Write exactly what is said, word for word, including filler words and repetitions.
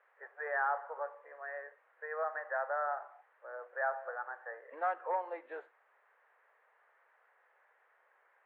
इसलिए आपको भक्तिमय सेवा में ज्यादा प्रयास लगाना चाहिए. Not only just